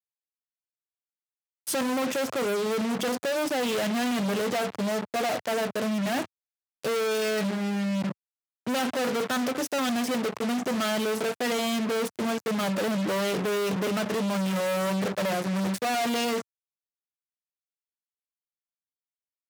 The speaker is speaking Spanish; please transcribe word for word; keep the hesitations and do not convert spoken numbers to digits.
Son muchas cosas, son muchas cosas ahí añadiéndole ya como para, para terminar. Eh, me acuerdo tanto que estaban haciendo como el tema de los referendos, como el tema, por ejemplo, de, de, del matrimonio entre parejas homosexuales.